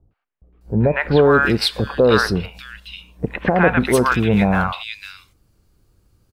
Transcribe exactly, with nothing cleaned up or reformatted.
The next, next word is authority. It's kind of the word to you now.